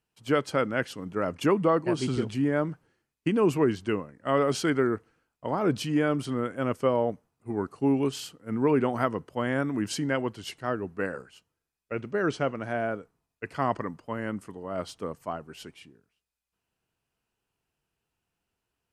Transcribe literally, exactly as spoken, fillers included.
The Jets had an excellent draft. Joe Douglas yeah, is a G M. He knows what he's doing. I'll say there are a lot of G Ms in the N F L who are clueless and really don't have a plan. We've seen that with the Chicago Bears. Right? The Bears haven't had a competent plan for the last uh, five or six years.